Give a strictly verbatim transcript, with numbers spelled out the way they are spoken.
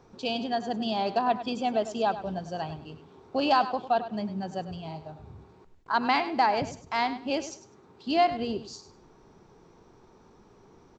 Change नज़र नहीं आएगा, हर चीज़ें वैसी ही आपको नज़र आएंगी, कोई आपको फ़र्क नहीं नज़र नहीं आएगा। A man dies and his heir reaps